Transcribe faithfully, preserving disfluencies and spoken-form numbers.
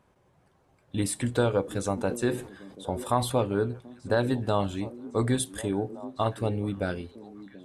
Les sculpteurs représentatifs sont François Rude, David d'Angers, Auguste Préault, Antoine-Louis Barye.